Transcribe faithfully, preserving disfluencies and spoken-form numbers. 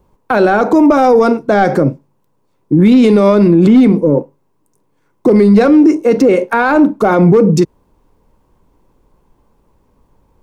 ala ko mbawanɗa kam wi noon lim o komi jamdi ete an ka boddi